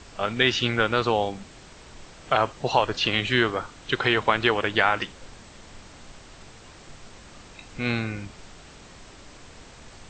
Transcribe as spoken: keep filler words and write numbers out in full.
呃内心的那种啊、呃、不好的情绪吧，就可以缓解我的压力。嗯。